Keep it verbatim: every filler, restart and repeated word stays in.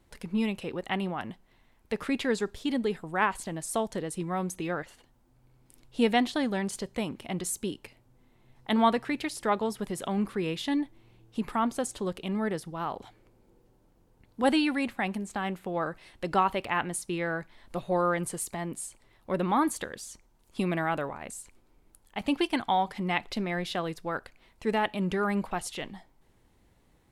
to communicate with anyone. The creature is repeatedly harassed and assaulted as he roams the earth. He eventually learns to think and to speak. And while the creature struggles with his own creation, he prompts us to look inward as well. Whether you read Frankenstein for the gothic atmosphere, the horror and suspense, or the monsters, human or otherwise, I think we can all connect to Mary Shelley's work through that enduring question.